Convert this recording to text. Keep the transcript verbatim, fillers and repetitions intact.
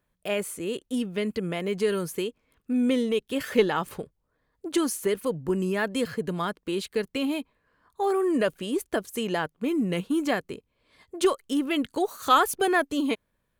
ایسے ایونٹ مینیجروں سے ملنے کے خلاف ہوں جو صرف بنیادی خدمات پیش کرتے ہیں اور ان نفیس تفصیلات میں نہیں جاتے جو ایونٹ کو خاص بناتی ہیں۔